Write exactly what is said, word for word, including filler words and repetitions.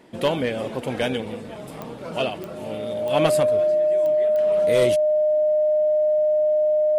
Temps, mais quand on gagne, on, voilà, on ramasse un peu. Et